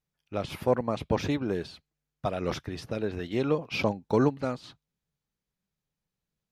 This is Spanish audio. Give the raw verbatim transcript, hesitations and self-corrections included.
Las formas posibles para los cristales de hielo son columnas.